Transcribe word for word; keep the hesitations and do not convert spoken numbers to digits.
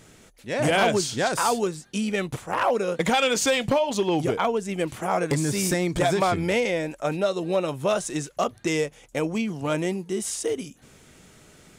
Yeah, yes, I was, yes. I was even prouder. And kind of the same pose a little yo, bit. I was even prouder to in the see same that my man, another one of us, is up there, and we running this city.